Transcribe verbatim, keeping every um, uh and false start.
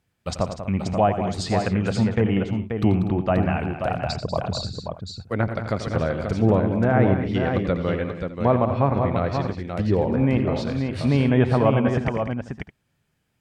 niin vaikutusta siihen, että miltä sun peli tuntuu tai näyttää tässä tapauksessa. Voi näyttää kanssa pelaajille, että mulla on näin hieno tämmöinen maailman harvinaisin violetti ase. Niin, no jos haluaa mennä sitten